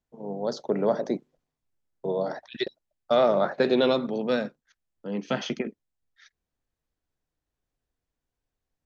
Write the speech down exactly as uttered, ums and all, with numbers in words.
واسكن لوحدي، واحتاج اه واحتاج ان انا اطبخ بقى، ما ينفعش كده.